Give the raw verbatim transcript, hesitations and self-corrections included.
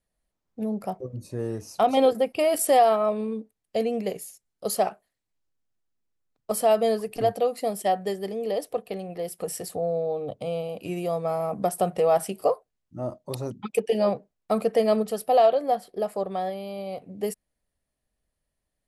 nunca. Entonces, A menos de que sea mm, el inglés. O sea, o sea, a menos de que la sí, traducción sea desde el inglés, porque el inglés pues es un eh, idioma bastante básico. ah, o sea, Aunque tenga, aunque tenga muchas palabras, las- la, forma de, de